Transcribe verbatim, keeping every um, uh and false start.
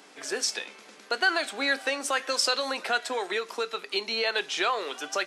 existing. But then there's weird things like they'll suddenly cut to a real clip of Indiana Jones. It's like